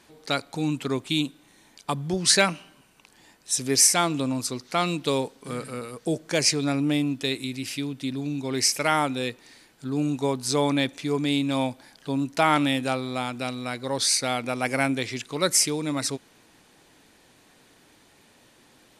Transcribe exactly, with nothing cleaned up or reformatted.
contro chi abusa, sversando non soltanto eh, occasionalmente i rifiuti lungo le strade, lungo zone più o meno lontane dalla, dalla, grossa, dalla grande circolazione, ma soprattutto